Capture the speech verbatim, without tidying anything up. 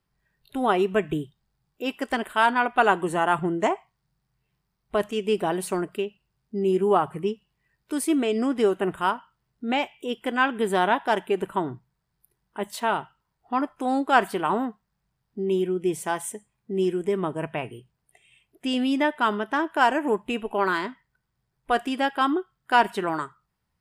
तूं आई वड्डी, एक तनख्वाह नाल भला गुजारा हुंदा? पति की गल सुन के नीरू आखदी, तुसीं मैनू दिओ तनख्वाह, मैं एक नाल गुजारा करके दिखाऊं। अच्छा हुण तूं घर चलाऊं? नीरू दी सस नीरू दे मगर पै गई। तीवीं दा काम तां घर रोटी पकाउणा आ, पति दा काम घर चलाउणा।